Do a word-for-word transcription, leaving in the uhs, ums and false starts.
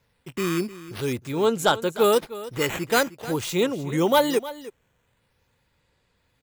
Team जैतिवंत जातकच देसिकान खोशेन उडयो मारल्यो.